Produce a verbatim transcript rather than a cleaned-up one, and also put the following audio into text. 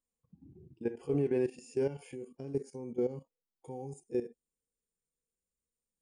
Les premiers bénéficiaires furent Alexander Conze et